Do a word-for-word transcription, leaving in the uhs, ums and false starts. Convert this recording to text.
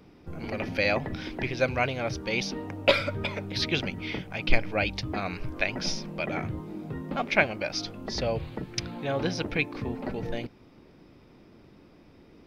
I'm gonna fail because I'm running out of space. Excuse me. I can't write um thanks, but uh I'm trying my best. So, you know, this is a pretty cool cool thing.